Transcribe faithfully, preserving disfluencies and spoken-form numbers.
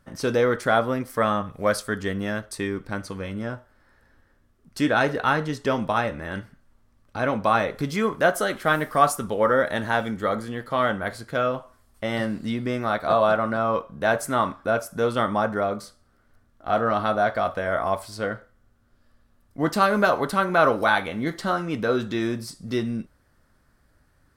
So they were traveling from West Virginia to Pennsylvania. Dude, I, I just don't buy it, man. I don't buy it. Could you? That's like trying to cross the border and having drugs in your car in Mexico, and you being like, "Oh, I don't know. That's not. That's those aren't my drugs. I don't know how that got there, officer." We're talking about we're talking about a wagon. You're telling me those dudes didn't?